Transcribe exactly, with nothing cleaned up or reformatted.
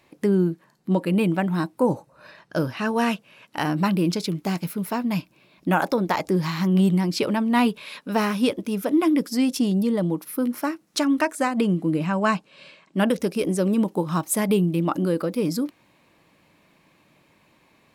từ một cái nền văn hóa cổ ở Hawaii à, mang đến cho chúng ta cái phương pháp này. Nó đã tồn tại từ hàng nghìn, hàng triệu năm nay và hiện thì vẫn đang được duy trì như là một phương pháp trong các gia đình của người Hawaii. Nó được thực hiện giống như một cuộc họp gia đình để mọi người có thể giúp